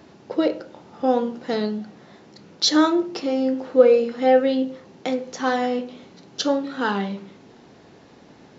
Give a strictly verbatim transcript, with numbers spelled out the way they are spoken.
Kwek Hong Png, Chan Keng Howe Harry and Tay Chong Hai.